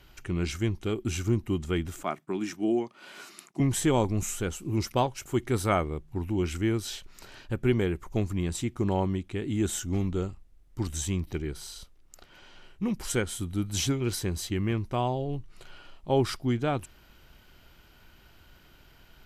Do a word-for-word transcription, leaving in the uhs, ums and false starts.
que na juventude veio de Faro para Lisboa, conheceu algum sucesso nos palcos, foi casada por duas vezes, a primeira por conveniência económica e a segunda por desinteresse. Num processo de degenerescência mental, aos cuidados